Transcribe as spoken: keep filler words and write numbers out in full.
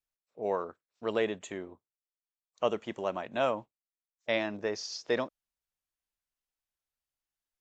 or related to other people I might know, and they they don't